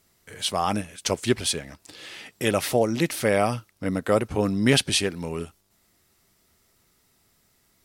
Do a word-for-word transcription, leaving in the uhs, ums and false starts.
svarende top fire placeringer, eller får lidt færre, men man gør det på en mere speciel måde.